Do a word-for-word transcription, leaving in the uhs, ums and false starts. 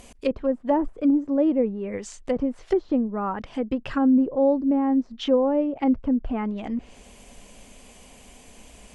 It was thus in his later years that his fishing rod had become the old man's joy and companion.